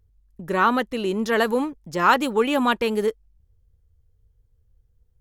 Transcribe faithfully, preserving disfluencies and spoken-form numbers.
கிராமத்தில் இன்றளவும் ஜாதி ஒழிய மாட்டேங்குது.